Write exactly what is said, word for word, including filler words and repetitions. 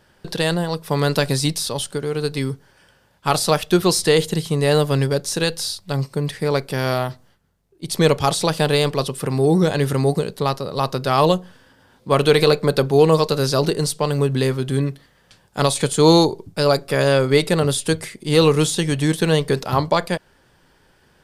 trainen eigenlijk. Van het moment dat je ziet als coureur dat je hartslag te veel stijgt richting het einde van je wedstrijd, dan kun je eigenlijk uh, iets meer op hartslag gaan rijden in plaats op vermogen en je vermogen te laten, laten dalen, waardoor je eigenlijk met de boog nog altijd dezelfde inspanning moet blijven doen. En als je het zo eigenlijk uh, weken en een stuk heel rustig je duurtraining kunt aanpakken,